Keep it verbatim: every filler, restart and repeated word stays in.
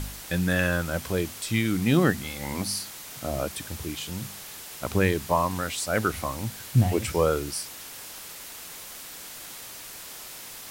And then I played two newer games uh, to completion. I played Bomb Rush Cyberpunk, nice. which was